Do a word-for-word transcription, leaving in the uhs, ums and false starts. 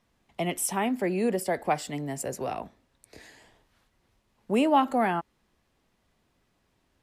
And it's time for you to start questioning this as well. We walk around